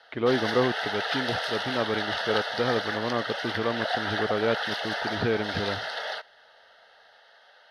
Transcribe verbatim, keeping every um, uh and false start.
Kilo Oigam rõhutab, et kindlasti tuleb hinnapäringus pöörata tähelepanu vana katuse lammutamise korral jäätmete utiliseerimisele.